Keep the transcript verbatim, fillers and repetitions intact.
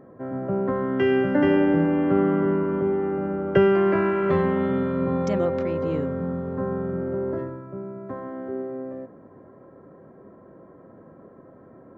Demo preview.